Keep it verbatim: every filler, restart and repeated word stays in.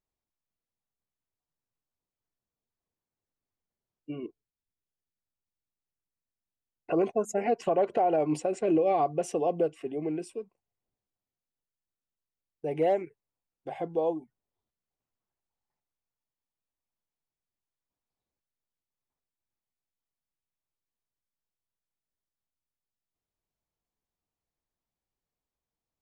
مم. طب انت صحيح اتفرجت على مسلسل اللي هو عباس الابيض في اليوم الاسود؟ ده جامد، بحبه قوي.